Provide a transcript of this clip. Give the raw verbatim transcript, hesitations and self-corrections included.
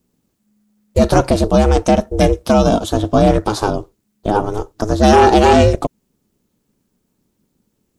y otro que se podía meter dentro de, o sea, se podía ir al pasado, digamos, ¿no? Entonces era, era el